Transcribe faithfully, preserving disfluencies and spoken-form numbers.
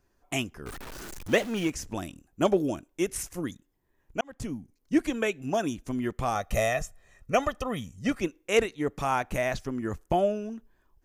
Anchor. Let me explain. Number one, it's free. Number two, you can make money from your podcast. Number three, you can edit your podcast from your phone